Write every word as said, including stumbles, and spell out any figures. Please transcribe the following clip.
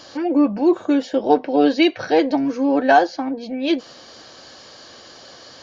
longue boucle se reposait près d'Enjolras, indigné.